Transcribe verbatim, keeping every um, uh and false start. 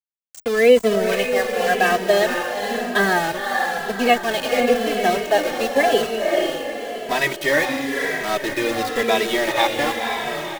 stories and we want to hear more about them. Um, if you guys want to introduce yourselves, that would be great. My name is Jared. Uh, I've been doing this for about a year and a half now.